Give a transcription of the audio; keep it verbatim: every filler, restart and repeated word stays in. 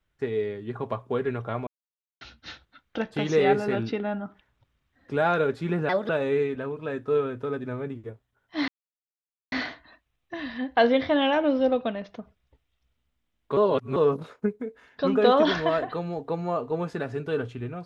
ese viejo pascuero y nos cagamos. Chile es a los el... chilenos. Claro, Chile es la burla de, la burla de, todo, de toda Latinoamérica. ¿Así en general o solo con esto? Con todo, todo. ¿Con ¿Nunca todo? viste cómo, cómo, cómo, cómo es el acento de los chilenos?